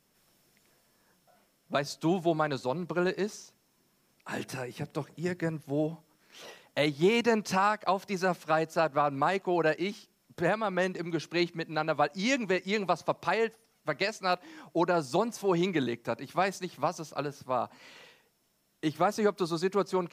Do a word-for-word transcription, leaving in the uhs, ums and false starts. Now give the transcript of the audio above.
Weißt du, wo meine Sonnenbrille ist? Alter, ich habe doch irgendwo... Ey, jeden Tag auf dieser Freizeit waren Maiko oder ich permanent im Gespräch miteinander, weil irgendwer irgendwas verpeilt, vergessen hat oder sonst wo hingelegt hat. Ich weiß nicht, was es alles war. Ich weiß nicht, ob du so Situationen